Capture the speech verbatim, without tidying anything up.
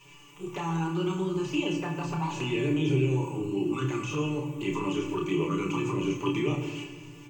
I que dona molt de sí els caps de setmana. Sí, a més allò, una cançó d'informació esportiva, una cançó d'informació esportiva